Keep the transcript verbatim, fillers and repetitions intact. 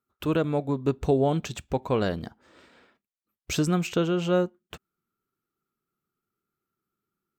które mogłyby połączyć pokolenia. Przyznam szczerze, że